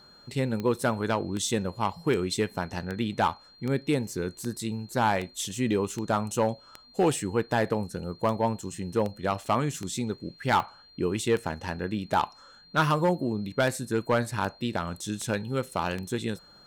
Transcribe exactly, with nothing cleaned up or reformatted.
天能够站回到五日线的话，会有一些反弹的力道，因为电子的资金在持续流出当中，或许会带动整个观光族群中比较防御属性的股票有一些反弹的力道。那航空股礼拜四则观察低档的支撑，因为法人最近